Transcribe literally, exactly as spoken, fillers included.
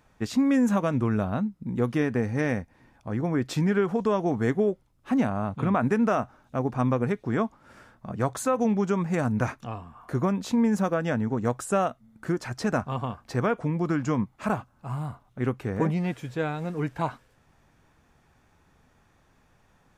식민사관 논란 여기에 대해 어, 이거 뭐 진위를 호도하고 왜곡하냐 그러면 안 된다라고 반박을 했고요. 어, 역사 공부 좀 해야 한다. 아. 그건 식민사관이 아니고 역사 그 자체다. 아하. 제발 공부들 좀 하라. 아. 이렇게 본인의 주장은 옳다.